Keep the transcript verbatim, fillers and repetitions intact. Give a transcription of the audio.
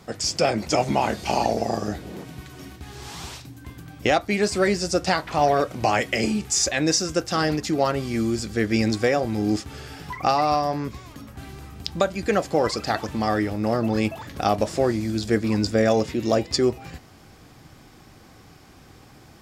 extent of my power. Yep, he just raised his attack power by eight, and this is the time that you want to use Vivian's Veil move. Um, but you can, of course, attack with Mario normally uh, before you use Vivian's Veil if you'd like to.